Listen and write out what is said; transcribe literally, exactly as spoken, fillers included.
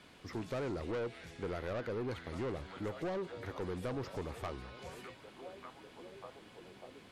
consultar en la web de la Real Academia Española, lo cual recomendamos con afán.